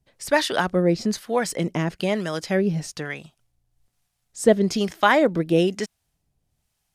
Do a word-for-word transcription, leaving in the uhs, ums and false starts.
Special Operations Force in Afghan military history. seventeenth Fire Brigade